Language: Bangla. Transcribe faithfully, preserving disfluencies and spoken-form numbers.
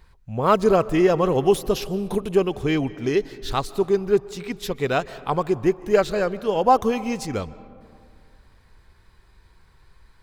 মাঝরাতে আমার অবস্থা সংকটজনক হয়ে উঠলে স্বাস্থ্যকেন্দ্রের চিকিৎসকেরা আমাকে দেখতে আসায় আমি তো অবাক হয়ে গিয়েছিলাম!